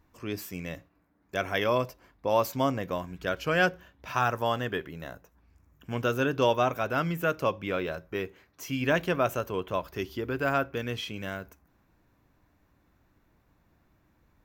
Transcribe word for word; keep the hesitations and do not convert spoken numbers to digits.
روی سینه. در حیاط به آسمان نگاه میکرد، شاید پروانه ببیند. منتظر داور قدم میزد تا بیاید، به تیرک وسط اتاق تکیه بدهد، بنشیند.